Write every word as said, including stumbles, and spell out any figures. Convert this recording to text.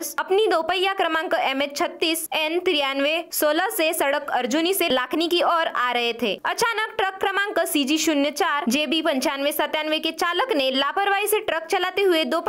अपनी दोपहिया क्रमांक एम एच छत्तीस एन तिरानवे सोलह से सड़क अर्जुनी से लाखनी की ओर आ रहे थे। अचानक ट्रक क्रमांक सी जी शून्य चार जे बी पंचानवे सत्तानवे के चालक ने लापरवाही से ट्रक चलाते हुए दो